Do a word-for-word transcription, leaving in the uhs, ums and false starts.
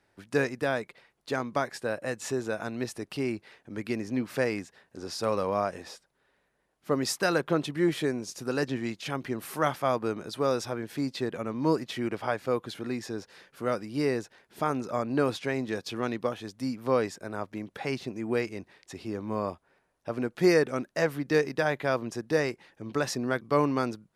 With Dirty Dyke, Jam Baxter, Ed Scissor and Mister Key, and begin his new phase as a solo artist. From his stellar contributions to the legendary Champion Fraff album, as well as having featured on a multitude of High Focus releases throughout the years, fans are no stranger to Ronnie Bosch's deep voice and have been patiently waiting to hear more. Having appeared on every Dirty Dyke album to date and blessing Ragbone Man's